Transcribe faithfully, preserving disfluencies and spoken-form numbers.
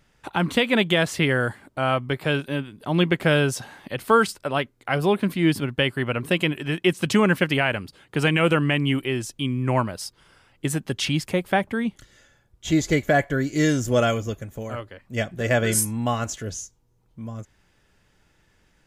I'm taking a guess here uh, because uh, only because at first, like I was a little confused with a bakery, but I'm thinking it's the two hundred fifty items because I know their menu is enormous. Is it the Cheesecake Factory? Cheesecake Factory is what I was looking for. Okay. Yeah, they have a monstrous, monstrous.